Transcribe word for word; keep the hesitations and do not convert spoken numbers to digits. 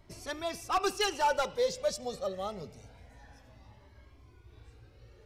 इसमें सबसे ज्यादा पेशकश मुसलमान होते हैं।